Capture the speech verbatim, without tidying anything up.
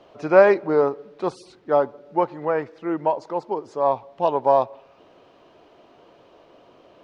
Today we're just uh, working way through Mark's Gospel. It's uh, part of our